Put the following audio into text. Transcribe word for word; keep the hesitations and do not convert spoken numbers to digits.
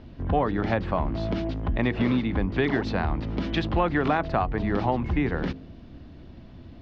or your headphones. And if you need even bigger sound, just plug your laptop into your home theater.